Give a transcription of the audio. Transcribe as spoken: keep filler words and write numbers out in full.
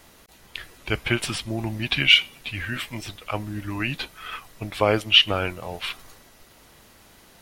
Der Pilz ist monomitisch, die Hyphen sind amyloid und weisen Schnallen auf.